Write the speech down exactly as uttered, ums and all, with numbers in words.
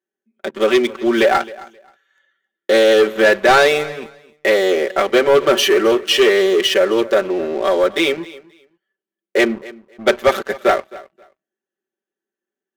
הדברים יקרו לאט. ועדיין הרבה מאוד מהשאלות ששאלו אותנו האוהדים הם בטווח הקצר.